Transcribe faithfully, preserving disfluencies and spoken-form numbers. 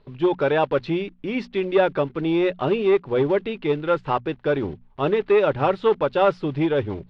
કબજો કર્યા પછી ઈસ્ટ ઇન્ડિયા કંપનીએ અહીં એક વહીવટી કેન્દ્ર સ્થાપિત કર્યું અને તે અઢારસો પચાસ સુધી રહ્યું.